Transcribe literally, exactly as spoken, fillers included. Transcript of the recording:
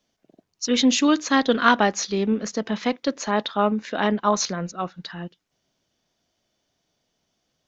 Zwischen Schulzeit und Arbeitsleben ist der perfekte Zeitraum für einen Auslandsaufenthalt.